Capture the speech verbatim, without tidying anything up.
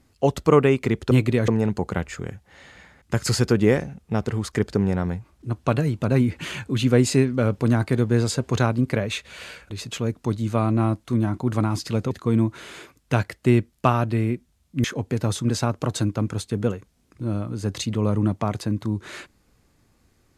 Odprodej krypto někdy až měn pokračuje. Tak co se to děje na trhu s kryptoměnami? No padají, padají. Užívají si po nějaké době zase pořádný crash. Když se člověk podívá na tu nějakou dvanáctiletou Bitcoinu, tak ty pády už o osmdesát pět procent tam prostě byly. Ze tří dolarů na pár centů.